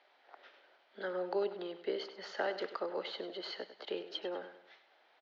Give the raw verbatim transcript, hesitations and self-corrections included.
новогодние песни садика восемьдесят третьего